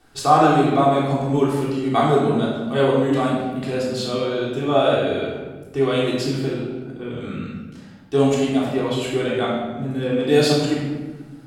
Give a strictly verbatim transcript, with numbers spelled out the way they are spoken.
startede vi bare med at komme på mål, fordi vi manglede målmand, og jeg var en ny dreng i klassen, så øh, det, var, øh, det var egentlig et tilfælde. Øh, det var måske ikke engang, fordi jeg var så skør dengang, men, øh, men det er så måske